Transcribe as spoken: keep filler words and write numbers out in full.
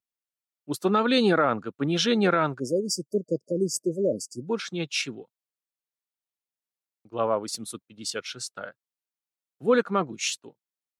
Установление ранга, понижение ранга зависит только от количества власти, больше ни от чего. Глава восемьсот пятьдесят шесть. Воля к могуществу.